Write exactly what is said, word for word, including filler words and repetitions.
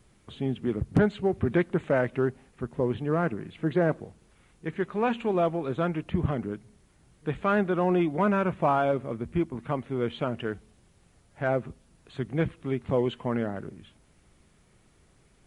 seems to be the principal predictive factor for closing your arteries. For example, if your cholesterol level is under two hundred, they find that only one out of five of the people who come through their center have significantly closed coronary arteries.